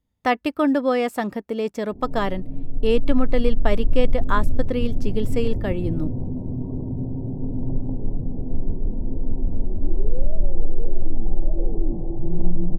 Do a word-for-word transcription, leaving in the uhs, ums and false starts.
തട്ടിക്കൊണ്ടുപോയ സംഘത്തിലെ ചെറുപ്പക്കാരൻ ഏറ്റുമുട്ടലിൽ പരിക്കേറ്റ് ആസ്പത്രിയിൽ ചികിത്സയിൽ കഴിയുന്നു